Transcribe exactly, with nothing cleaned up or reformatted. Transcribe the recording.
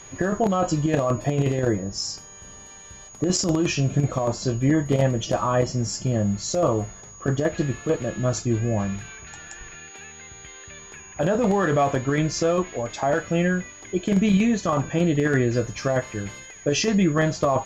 Be careful not to get on painted areas. This solution can cause severe damage to eyes and skin, so protective equipment must be worn. Another word about the green soap or tire cleaner, it can be used on painted areas of the tractor, but should be rinsed off